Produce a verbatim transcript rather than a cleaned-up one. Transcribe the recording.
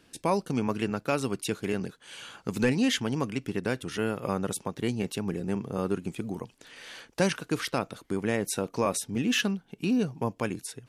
с палками, могли наказывать тех или иных. В дальнейшем они могли передать уже на рассмотрение тем или иным другим фигурам. Так же, как и в Штатах, появляется класс милишен и полиции.